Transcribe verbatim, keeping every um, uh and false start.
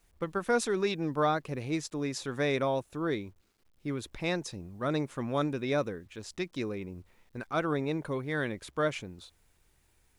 But Professor Liedenbrock had hastily surveyed all three. He was panting, running from one to the other, gesticulating, and uttering incoherent expressions.